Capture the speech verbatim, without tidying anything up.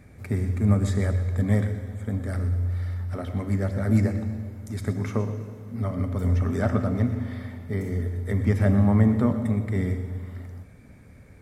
que, que uno desea tener frente al, a las movidas de la vida. Y este curso, no, no podemos olvidarlo también, eh, empieza en un momento en que